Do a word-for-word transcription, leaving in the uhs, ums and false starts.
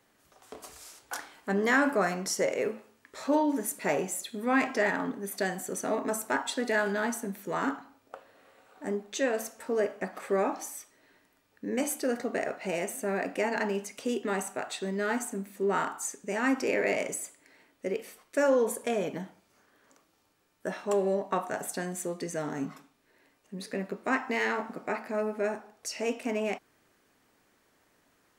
I'm now going to pull this paste right down the stencil. So I want my spatula down nice and flat and just pull it across. Missed a little bit up here, so again I need to keep my spatula nice and flat. The idea is that it fills in the whole of that stencil design. So I'm just going to go back now, go back over, take any